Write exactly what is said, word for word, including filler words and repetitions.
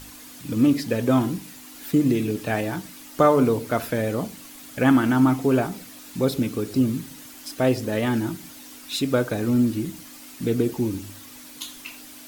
Lumix Dadon, Philly Lutaya, Paulo Cafero, Rama Namakula, Boss Mikotim, Spice Diana, Shiba Karungi, Bebe Cool.